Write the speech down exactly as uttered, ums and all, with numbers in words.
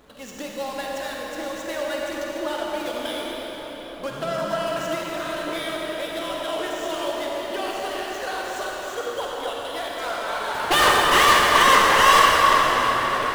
It's big all that time until still they teach you how to be a man. But third round is getting out of here, and y'all know his song. Y'all say that shit, I suck, fuck y'all.